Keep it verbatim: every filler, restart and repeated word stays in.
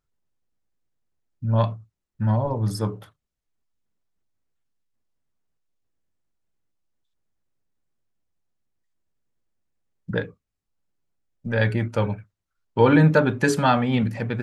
ما ما هو بالظبط. ده ده اكيد طبعا. بقول لي انت بتسمع مين، بتحب